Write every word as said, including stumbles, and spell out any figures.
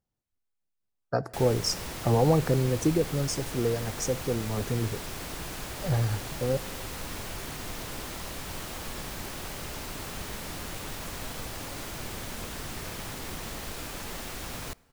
طب كويس، هو عموما كان النتيجة اتنين صفر ليا، انا كسبت المرتين اللي فاتوا. آه، تمام.